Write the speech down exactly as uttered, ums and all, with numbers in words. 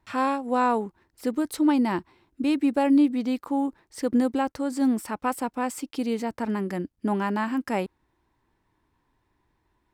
हा वाव, जोबोद समायना, बे बिबारनि बिदैखौ सोबनोब्लाथ' जों साफा साफा सिखिरि जाथारनांगोन, नङाना हांखाय?